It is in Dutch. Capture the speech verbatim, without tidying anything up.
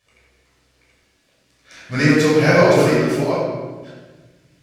Wanneer we het ook hebben over,